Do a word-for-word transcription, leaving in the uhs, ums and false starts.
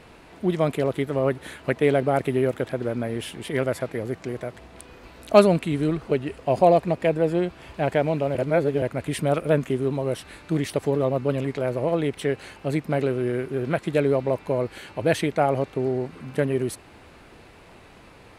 úgy van kialakítva, hogy, hogy tényleg bárki gyönyörködhet benne és, és élvezheti az itt létet. Azon kívül, hogy a halaknak kedvező, el kell mondani, hogy mezőgyöreknek is, mert rendkívül magas turistaforgalmat bonyolít le ez a hallépcső, az itt meglévő megfigyelőablakkal, a besétálható gyönyörű